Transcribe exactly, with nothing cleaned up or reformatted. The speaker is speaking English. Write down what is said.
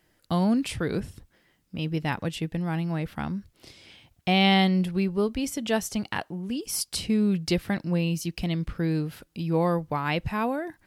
own truth. Maybe that what you've been running away from. And we will be suggesting at least two different ways you can improve your why power